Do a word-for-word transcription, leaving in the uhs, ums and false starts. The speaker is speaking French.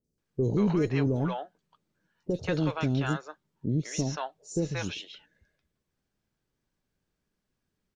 Rue, Rue des Roulants, Roulants quatre-vingt-quinze, huit cents, Cergy.